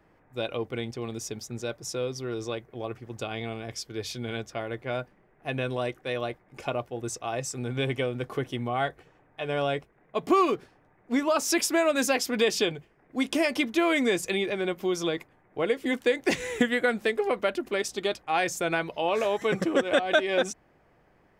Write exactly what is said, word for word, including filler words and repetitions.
that opening to one of the Simpsons episodes where there's like a lot of people dying on an expedition in Antarctica, and then like they like cut up all this ice, and then they go in the Quickie Mart, and they're like, Apu, we lost six men on this expedition. We can't keep doing this. And, he, and then Apu's like, well, if you think, if you can think of a better place to get ice, then I'm all open to the ideas.